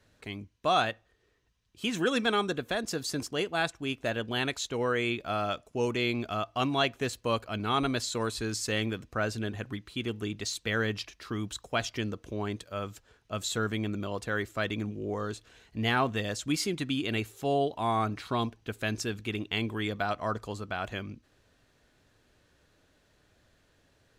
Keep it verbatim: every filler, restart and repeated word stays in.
But he's really been on the defensive since late last week. That Atlantic story uh, quoting, uh, unlike this book, anonymous sources saying that the president had repeatedly disparaged troops, questioned the point of of serving in the military, fighting in wars. Now this, we seem to be in a full-on Trump defensive, getting angry about articles about him.